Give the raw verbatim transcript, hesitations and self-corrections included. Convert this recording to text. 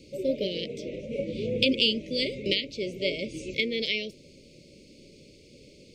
also got an anklet, matches this, and then I also